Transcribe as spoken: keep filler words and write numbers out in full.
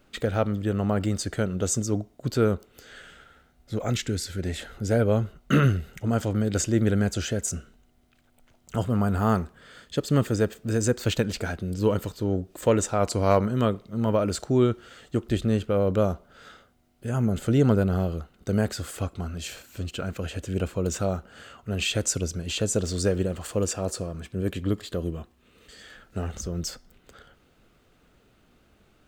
Möglichkeit haben, wieder normal gehen zu können. Und das sind so gute so Anstöße für dich selber, um einfach mehr, das Leben wieder mehr zu schätzen. Auch mit meinen Haaren. Ich habe es immer für selbst, selbstverständlich gehalten, so einfach so volles Haar zu haben. Immer, immer war alles cool, juckt dich nicht, bla bla bla. Ja, man, verlier mal deine Haare. Da merkst du, fuck man, ich wünschte einfach, ich hätte wieder volles Haar. Und dann schätzt du das mehr. Ich schätze das so sehr, wieder einfach volles Haar zu haben. Ich bin wirklich glücklich darüber. Na, so und